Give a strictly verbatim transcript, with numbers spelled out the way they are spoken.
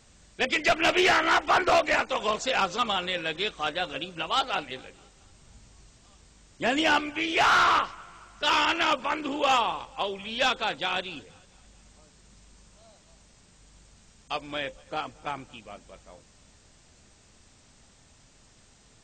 लेकिन जब नबी आना बंद हो गया तो गौसे आजम आने लगे, ख्वाजा गरीब नवाज आने लगे। यानी अंबिया का आना बंद हुआ, औलिया का जारी है। अब मैं काम काम की बात बताऊं।